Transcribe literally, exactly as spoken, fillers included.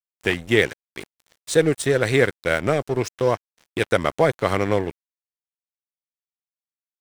sitten Jelppi. Se nyt siellä hiertää naapurustoa, ja tämä paikkahan on ollut